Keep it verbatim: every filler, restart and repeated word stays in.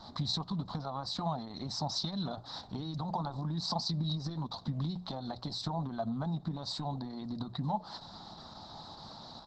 puis surtout de préservation est essentielle. Et donc on a voulu sensibiliser notre public à la question de la manipulation des, des documents.